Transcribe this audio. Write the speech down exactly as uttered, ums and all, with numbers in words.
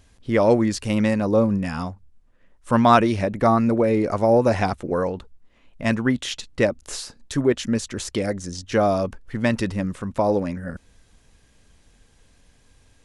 He always came in alone now, for Maudie had gone the way of all the half-world, and reached depths to which Mister Skaggs's job prevented him from following her.